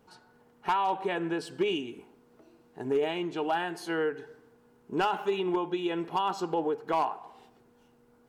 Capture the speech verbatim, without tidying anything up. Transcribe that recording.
How can this be?" And the angel answered, "Nothing will be impossible with God."